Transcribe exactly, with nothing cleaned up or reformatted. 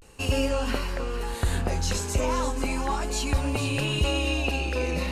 Just tell me what you need.